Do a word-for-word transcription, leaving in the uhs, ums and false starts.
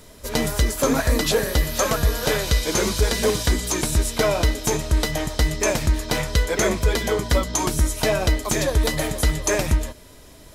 Sama N J, Sama N J, et même t'as l'eau qui t'es sisca, yeah, et même t'as l'eau qui t'es sisca, yeah.